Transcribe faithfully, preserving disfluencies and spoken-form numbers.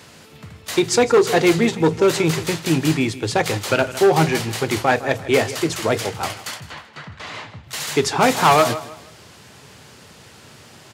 It cycles at a reasonable thirteen to fifteen B Bs per second, but at four hundred twenty-five F P S it's rifle power. Its high power